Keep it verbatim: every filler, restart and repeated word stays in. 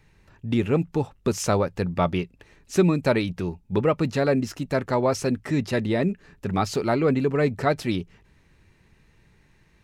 dirempuh pesawat terbabit. Sementara itu, beberapa jalan di sekitar kawasan kejadian termasuk laluan di leburai Guthrie